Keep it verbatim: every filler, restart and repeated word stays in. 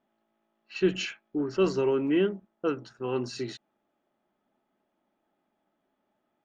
Kečč wwet aẓru-nni ad d-ffɣen seg-s.